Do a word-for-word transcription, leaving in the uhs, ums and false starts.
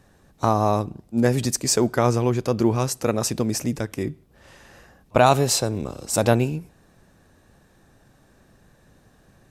A ne vždycky se ukázalo, že ta druhá strana si to myslí taky. Právě jsem zadaný,